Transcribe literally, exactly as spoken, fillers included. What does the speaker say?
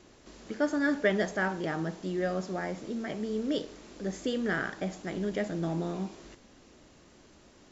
because sometimes branded stuff their materials wise it might be made the same lah as like you know just a normal